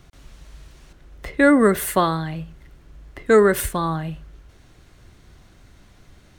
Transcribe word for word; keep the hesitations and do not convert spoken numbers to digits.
Purify, purify.